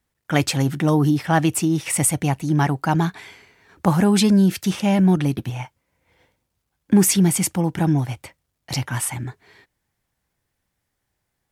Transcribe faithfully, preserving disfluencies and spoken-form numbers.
Klečeli v dlouhých lavicích se sepjatýma rukama, pohroužení v tiché modlitbě. Musíme si spolu promluvit, řekla jsem.